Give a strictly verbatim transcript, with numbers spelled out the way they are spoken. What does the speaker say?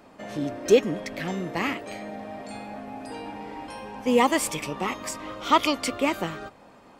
He didn't come back. The other sticklebacks huddled together